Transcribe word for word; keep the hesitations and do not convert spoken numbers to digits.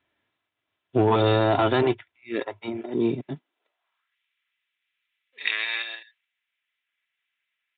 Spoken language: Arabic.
وأغاني كتير قديمة ليه. آه،